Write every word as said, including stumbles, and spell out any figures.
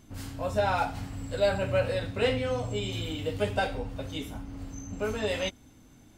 O sea, el, el premio y después taco, taquiza. Un premio de veinte.